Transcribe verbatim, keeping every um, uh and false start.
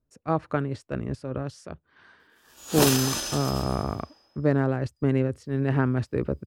Afganistanin sodassa, kun ää, venäläiset menivät sinne, ne hämmästyivät, että